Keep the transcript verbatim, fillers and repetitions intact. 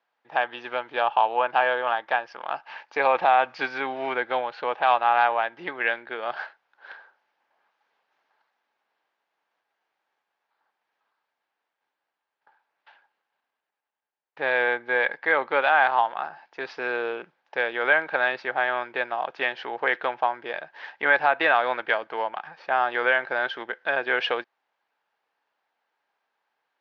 台笔记本比较好，我问他要用来干什么，最后他支支吾吾的跟我说他要拿来玩第五人格。对对对，各有各的爱好嘛，就是对，有的人可能喜欢用电脑键鼠会更方便，因为他电脑用的比较多嘛，像有的人可能鼠标呃就是手